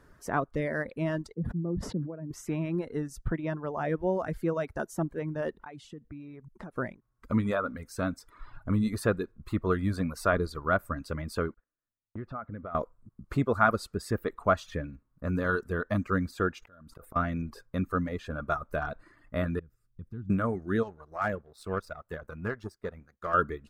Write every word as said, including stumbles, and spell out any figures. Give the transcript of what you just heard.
out there. And if most of what I'm seeing is pretty unreliable, I feel like that's something that I should be covering. I mean, yeah, that makes sense. I mean, you said that people are using the site as a reference. I mean, so you're talking about people have a specific question and they're they're entering search terms to find information about that. And if, if there's no real reliable source out there, then they're just getting the garbage